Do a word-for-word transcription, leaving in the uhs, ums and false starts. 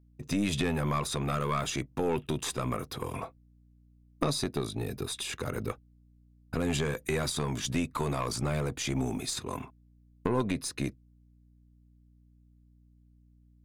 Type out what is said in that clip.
Týždeň a mal som na rováši pol tucta mŕtvol. Asi to znie dosť škaredo. Lenže ja som vždy konal s najlepším úmyslom. Logicky